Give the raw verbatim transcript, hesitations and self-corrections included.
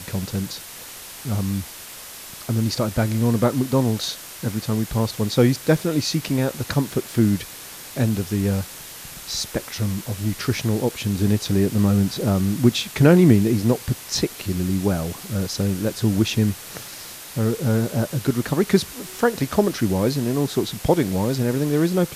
content. Um, and then he started banging on about McDonald's every time we passed one. So he's definitely seeking out the comfort food end of the uh, spectrum of nutritional options in Italy at the moment, um, which can only mean that he's not particularly well. Uh, so let's all wish him a, a, a good recovery, because frankly, commentary-wise and in all sorts of podding-wise and everything, there is no